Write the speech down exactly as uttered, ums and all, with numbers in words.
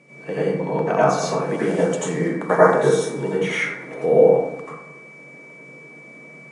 and outside began to practice lynch law.